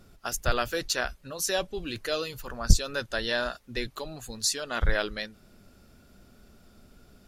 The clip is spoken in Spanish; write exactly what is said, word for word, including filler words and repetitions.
Hasta la fecha, no se ha publicado información detallada de cómo funciona realmente.